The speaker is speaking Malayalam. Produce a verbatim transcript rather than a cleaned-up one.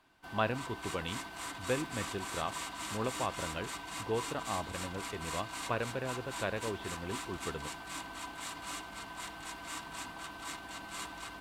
മരം കൊത്തുപണി, ബെൽ മെറ്റൽ ക്രാഫ്റ്റ്, മുളപാത്രങ്ങൾ, ഗോത്ര ആഭരണങ്ങൾ എന്നിവ പരമ്പരാഗത കരകൗശലങ്ങളിൽ ഉൾപ്പെടുന്നു.